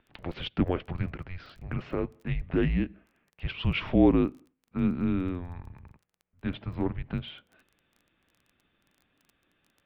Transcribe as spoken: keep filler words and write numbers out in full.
vocês estão mais por dentro disso. Engraçado, a ideia que as pessoas fora uh, uh, destas órbitas